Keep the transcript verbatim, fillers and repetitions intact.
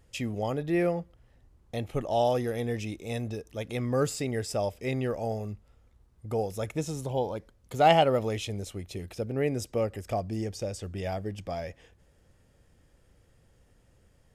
what you want to do and put all your energy into like immersing yourself in your own goals. Like this is the whole, like, because I had a revelation this week too, because I've been reading this book. It's called Be Obsessed or Be Average by